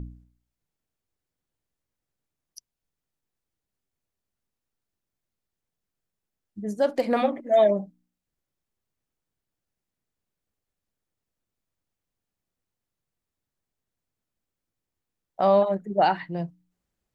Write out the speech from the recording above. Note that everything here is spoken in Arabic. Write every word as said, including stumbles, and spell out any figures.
بالظبط، احنا ممكن اه. اه تبقى احلى.